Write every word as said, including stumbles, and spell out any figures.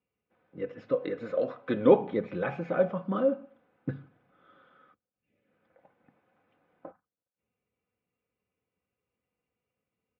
Jetzt ist doch, jetzt ist auch genug. Jetzt lass es einfach mal.